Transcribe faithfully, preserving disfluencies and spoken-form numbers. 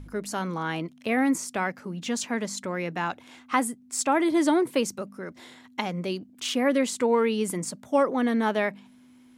groups online. Aaron Stark, who we just heard a story about, has started his own Facebook group, and they share their stories and support one another.